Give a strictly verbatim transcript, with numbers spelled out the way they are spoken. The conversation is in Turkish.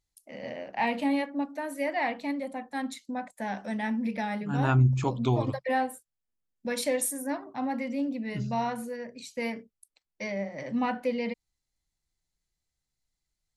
e, erken yatmaktan ziyade erken yataktan çıkmak da önemli galiba. Önemli, çok Bu doğru. konuda biraz başarısızım ama dediğin gibi bazı işte e, maddeleri